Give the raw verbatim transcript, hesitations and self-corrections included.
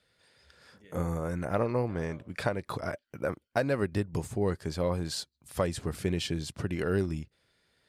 Yeah. Uh, and I don't know, man. We kind of I, I never did before because all his fights were finishes pretty early.